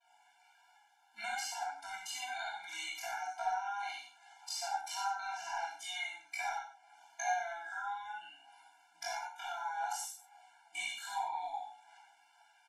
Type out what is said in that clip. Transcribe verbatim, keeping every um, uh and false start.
และสั่งไปเที่ยวอเมริกาใต้สั่งทานอาหารเย็นกับแอรอนดักลาสนิโคล